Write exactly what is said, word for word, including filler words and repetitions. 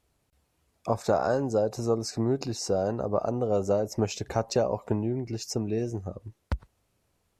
Auf der einen Seite soll es gemütlich sein, aber andererseits möchte Katja auch genügend Licht zum Lesen haben.